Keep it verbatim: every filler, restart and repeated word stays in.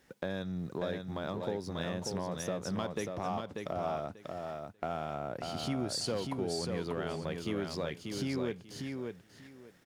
and like and my uncles like and my aunts and all that stuff. And my big pop, my big pop, uh, uh, uh, he was so he cool was so when he was around. Like he was like he, he would he would.